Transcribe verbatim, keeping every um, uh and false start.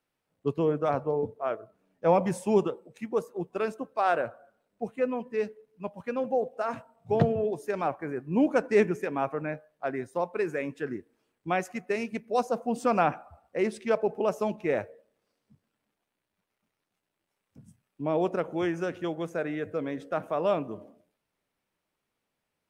doutor Eduardo Ávila. É um absurdo. O, que você, o trânsito para. Por que não ter, não, por que não voltar com o semáforo? Quer dizer, nunca teve o semáforo, né? Ali, só presente ali. Mas que tem, que possa funcionar. É isso que a população quer. Uma outra coisa que eu gostaria também de estar falando